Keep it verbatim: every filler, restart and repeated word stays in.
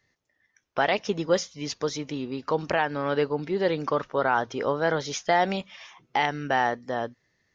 Parecchi di questi dispositivi comprendono dei computer incorporati, ovvero sistemi embedded.